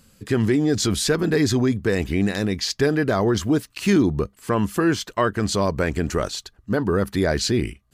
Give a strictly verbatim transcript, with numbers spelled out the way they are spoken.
The convenience of seven days a week banking and extended hours with Cube from First Arkansas Bank and Trust. Member F D I C.